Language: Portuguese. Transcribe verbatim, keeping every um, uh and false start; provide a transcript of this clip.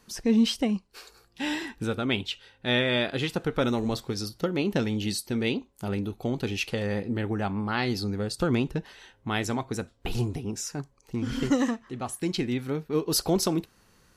isso que a gente tem. Exatamente. É, a gente tá preparando algumas coisas do Tormenta, além disso também. Além do conto, a gente quer mergulhar mais no universo Tormenta, mas é uma coisa bem densa. Tem, tem, tem bastante livro. Os contos são muito